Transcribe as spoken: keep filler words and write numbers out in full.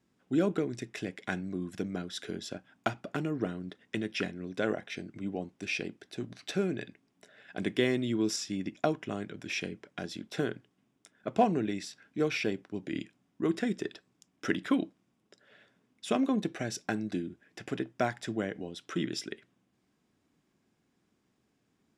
We are going to click and move the mouse cursor up and around in a general direction we want the shape to turn in. And again you will see the outline of the shape as you turn. Upon release, your shape will be rotated. Pretty cool. So I'm going to press undo to put it back to where it was previously.